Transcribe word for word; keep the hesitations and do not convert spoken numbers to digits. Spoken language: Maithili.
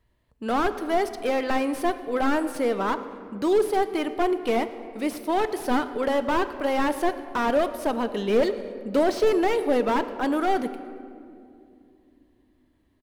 नॉर्थ वेस्ट एयरलाइंसक उड़ान सेवा दू सए तिरपन के विस्फोटसँ उड़यबाक प्रयासक आरोप सभक लेल दोषी नहि होयबाक अनुरोध